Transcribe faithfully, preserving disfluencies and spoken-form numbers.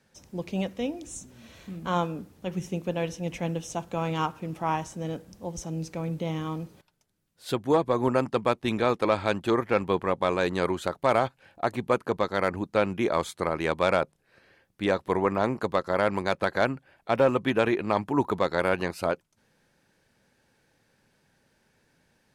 looking at things. Mm. Um, like we think we're noticing a trend of stuff going up in price and then it all of a sudden is going down. Sebuah bangunan tempat tinggal telah hancur dan beberapa lainnya rusak parah akibat kebakaran hutan di Australia Barat. Pihak berwenang kebakaran mengatakan ada lebih dari enam puluh kebakaran yang saat